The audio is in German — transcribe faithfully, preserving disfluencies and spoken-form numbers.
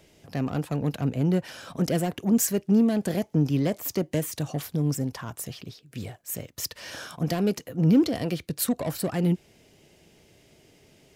am Anfang und am Ende. Und er sagt, uns wird niemand retten. Die letzte beste Hoffnung sind tatsächlich wir selbst. Und damit nimmt er eigentlich Bezug auf so eine